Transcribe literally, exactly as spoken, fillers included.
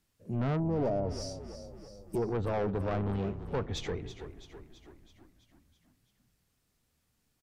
Nonetheless, it was all divinely orchestrated.